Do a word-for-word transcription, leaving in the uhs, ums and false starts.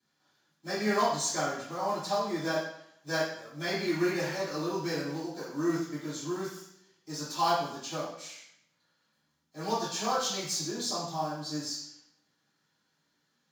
Maybe you're not discouraged, but I want to tell you that, that maybe read ahead a little bit and look at Ruth, because Ruth is a type of the church. And what the church needs to do sometimes is